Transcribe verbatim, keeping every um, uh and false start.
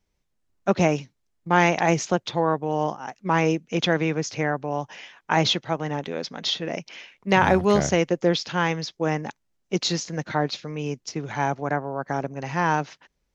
okay, my I slept horrible. I- My H R V was terrible. I should probably not do as much today. Now, I will Okay. say that there's times when it's just in the cards for me to have whatever workout I'm going to have.